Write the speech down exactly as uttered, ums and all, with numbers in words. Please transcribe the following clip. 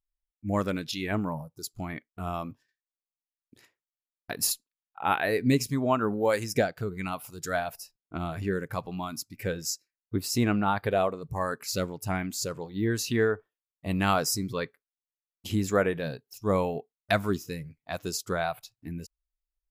more than a G M role at this point. Um, I just, I, it makes me wonder what he's got cooking up for the draft uh, here in a couple months, because we've seen him knock it out of the park several times, several years here. And now it seems like he's ready to throw everything at this draft in this